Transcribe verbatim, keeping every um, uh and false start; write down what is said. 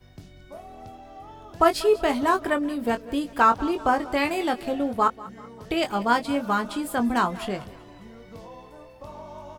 પછી પહેલા ક્રમની વ્યક્તિ કાપલી પર તેણે લખેલું વાક્ય મોટે અવાજે વાંચી સંભળાવશે.